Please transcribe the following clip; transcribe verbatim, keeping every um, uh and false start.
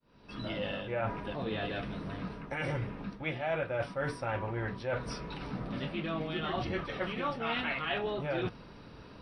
Yeah. Yeah. Oh yeah, definitely. We had it that first time, but we were gypped. And if you don't win, I'll. If you don't win, I will yeah. do.